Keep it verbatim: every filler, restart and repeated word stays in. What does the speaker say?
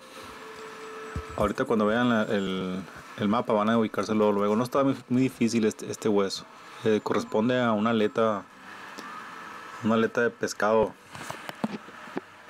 Ahorita cuando vean la, el, el mapa van a ubicarse luego, luego. No está muy, muy difícil este, este hueso. Eh, corresponde a una aleta, una aleta de pescado.